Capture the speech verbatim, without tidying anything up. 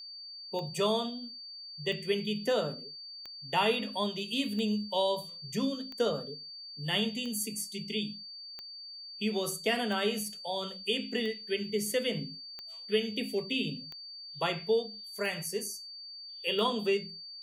Pope John the twenty-third died on the evening of June third, nineteen sixty-three. He was canonized on April twenty-seventh, twenty fourteen by Pope Francis, along with